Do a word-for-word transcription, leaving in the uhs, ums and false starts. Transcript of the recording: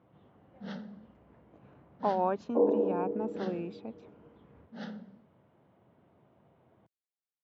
Очень приятно слышать.